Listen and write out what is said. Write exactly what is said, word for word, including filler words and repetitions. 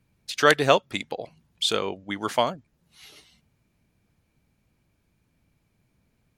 he tried to help people, so we were fine.